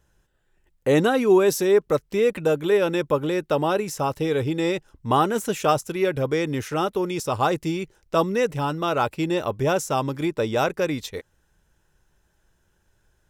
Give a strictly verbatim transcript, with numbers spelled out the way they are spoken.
એનઆઈઓએસે પ્રત્યેક ડગલે અને પગલે તમારી સાથે રહીને માનસશાસ્ત્રીય ઢબે નિષ્ણાતોની સહાયથી તમને ધ્યાનમાં રાખીને અભ્યાસ સામગ્રી તૈયાર કરી છે.